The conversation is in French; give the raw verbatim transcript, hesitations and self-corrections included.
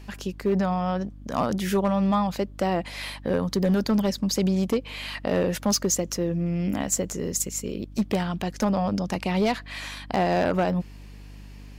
Et que dans, dans, du jour au lendemain, en fait, t'as, euh, on te donne autant de responsabilités. Euh, je pense que ça te, ça te, c'est, c'est hyper impactant dans, dans ta carrière. Euh, voilà. Donc